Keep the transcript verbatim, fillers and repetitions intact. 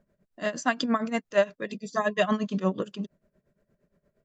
Eee, sanki magnet de böyle güzel bir anı gibi olur gibi.